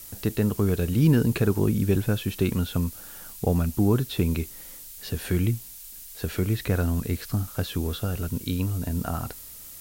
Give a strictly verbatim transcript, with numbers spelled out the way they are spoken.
Det, den ryger der lige ned en kategori i velfærdssystemet, som, hvor man burde tænke, selvfølgelig, selvfølgelig skal der nogle ekstra ressourcer eller den ene eller den anden art